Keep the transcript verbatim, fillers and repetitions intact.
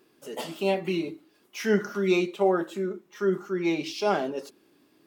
You can't be true creator to true creation. It's